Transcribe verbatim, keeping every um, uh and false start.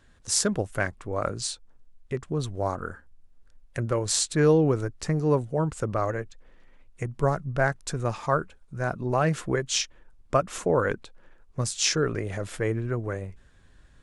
The simple fact was, it was water, and though still with a tingle of warmth about it, it brought back to the heart that life which, but for it, must surely have faded away.